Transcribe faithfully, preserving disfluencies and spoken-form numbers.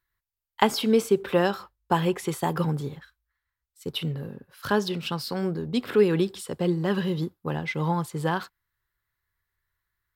Assumer ses pleurs paraît que c'est ça grandir. C'est une euh, phrase d'une chanson de Big Flo et Oli qui s'appelle La vraie vie. Voilà, je rends à César.